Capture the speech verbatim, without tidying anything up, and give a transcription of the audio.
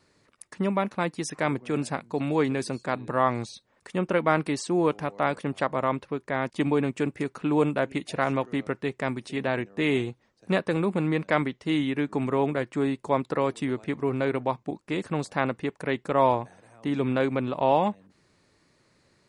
ខ្ញុំបានខ្លាចជាសកម្មជនសហគមន៍មួយនៅសង្កាត់ Bronx ខ្ញុំត្រូវបានគេសួរថាតើខ្ញុំចាប់អារម្មណ៍ធ្វើការជាមួយនឹងជនភៀសខ្លួនដែលភាគច្រើនមកពីប្រទេសកម្ពុជាដែរឬទេអ្នកទាំងនោះមិនមានកម្មវិធីឬគម្រោងដែលជួយគាំទ្រជីវភាពរស់នៅរបស់ពួកគេក្នុងស្ថានភាពក្រីក្រទីលំនៅមិនល្អ